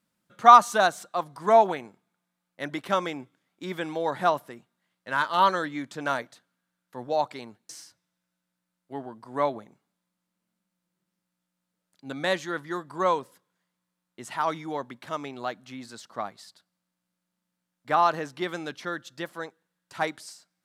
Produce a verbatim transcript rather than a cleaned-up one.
the process of growing and becoming even more healthy. And I honor you tonight for walking where we're growing. And the measure of your growth is how you are becoming like Jesus Christ. God has given the church different types